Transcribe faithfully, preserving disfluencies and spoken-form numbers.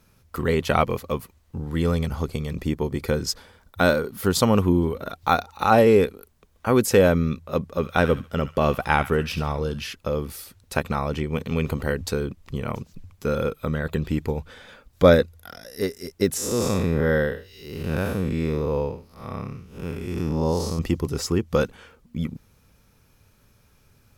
great job of, of reeling and hooking in people because uh, for someone who I I, I would say I'm a, a, I have a, an above average knowledge of technology when, when compared to, you know, the American people, but it, it's people to sleep, but you,